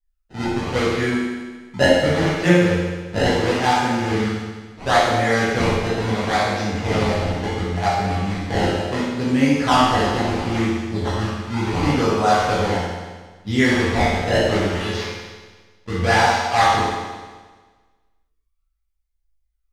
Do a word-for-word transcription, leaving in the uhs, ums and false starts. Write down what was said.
we would go to. That's something different. That's what happened in South America, what happened in Canada, what happened in U K. The main concept of the you can see over the last several years of hypothetical is just the vast opposite.